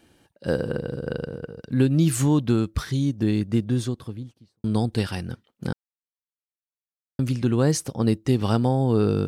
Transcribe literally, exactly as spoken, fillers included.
euh, le niveau de prix des, des deux autres villes qui sont Nantes et Rennes. Hein. Ville de l'Ouest, on était vraiment euh,